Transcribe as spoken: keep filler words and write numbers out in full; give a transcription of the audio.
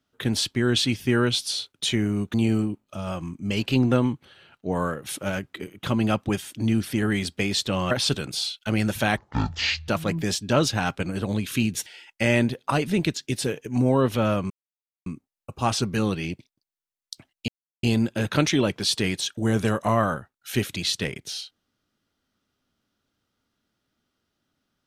conspiracy theorists to continue um, making them or uh, coming up with new theories based on precedents. I mean, the fact that stuff like this does happen, it only feeds. And I think it's it's a more of a, a possibility in a country like the States where there are fifty states.